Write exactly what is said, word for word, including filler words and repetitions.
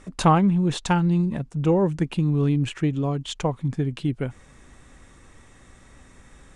At the time, he was standing at the door of the King William Street Lodge talking to the keeper.